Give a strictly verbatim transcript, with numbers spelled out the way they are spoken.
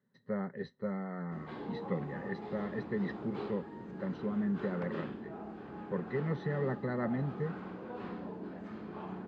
esta, esta historia, esta, este discurso tan sumamente aberrante? ¿Por qué no se habla claramente